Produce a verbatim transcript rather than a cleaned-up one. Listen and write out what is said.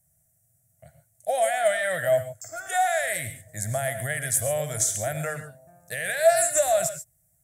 Oh, yeah, here we go. Yay! Is my greatest foe the Slender? It is the